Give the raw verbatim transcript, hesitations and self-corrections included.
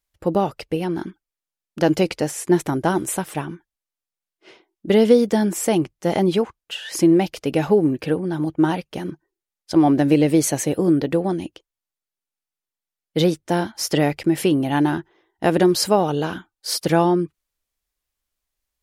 på bakbenen. Den tycktes nästan dansa fram. Bredvid den sänkte en hjort sin mäktiga hornkrona mot marken, som om den ville visa sig underdånig. Rita strök med fingrarna över de svala, stramt